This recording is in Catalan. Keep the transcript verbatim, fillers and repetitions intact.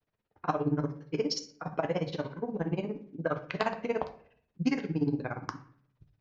Al nord-est apareix el romanent del cràter Birmingham.